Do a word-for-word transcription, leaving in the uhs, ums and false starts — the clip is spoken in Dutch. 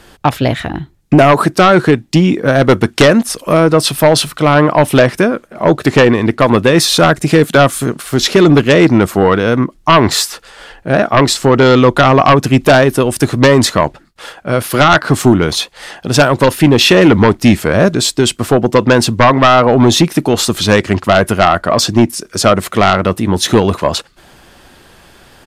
afleggen? Nou, getuigen die uh, hebben bekend uh, dat ze valse verklaringen aflegden. Ook degene in de Canadese zaak, die geven daar v- verschillende redenen voor. De, um, angst. Eh, angst voor de lokale autoriteiten of de gemeenschap. Uh, wraakgevoelens. Er zijn ook wel financiële motieven. Hè? Dus, dus bijvoorbeeld dat mensen bang waren om een ziektekostenverzekering kwijt te raken als ze niet zouden verklaren dat iemand schuldig was.